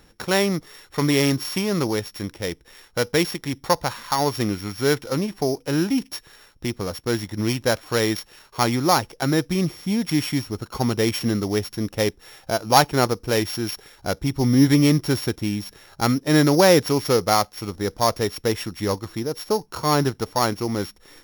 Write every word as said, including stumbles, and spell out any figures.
claim from the A N C in the Western Cape that basically proper housing is reserved only for elite people. I suppose you can read that phrase how you like. And there have been huge issues with accommodation in the Western Cape, uh, like in other places, uh, people moving into cities. Um, and in a way, it's also about sort of the apartheid spatial geography that still kind of defines almost